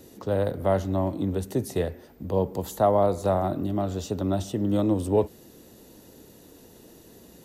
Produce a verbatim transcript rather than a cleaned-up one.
ważną inwestycję, bo powstała za niemalże siedemnaście milionów złotych.